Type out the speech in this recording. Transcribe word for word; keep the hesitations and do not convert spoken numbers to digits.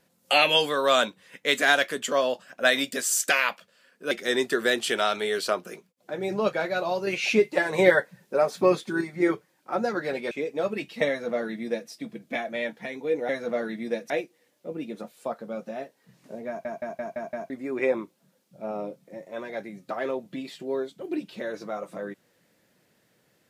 I'm overrun. It's out of control, and I need to stop, like, an intervention on me or something. I mean, look, I got all this shit down here that I'm supposed to review. I'm never gonna get shit. Nobody cares if I review that stupid Batman Penguin, right? Cares if I review that, right? Nobody gives a fuck about that. And I got, got, got, got, got review him, uh, and I got these Dino Beast Wars. Nobody cares about if I review.